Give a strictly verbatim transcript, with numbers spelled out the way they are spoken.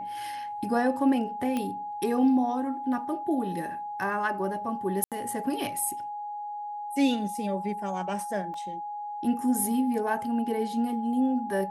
Igual eu comentei, eu moro na Pampulha. A Lagoa da Pampulha você conhece. Sim, sim, ouvi falar bastante. Inclusive, lá tem uma igrejinha linda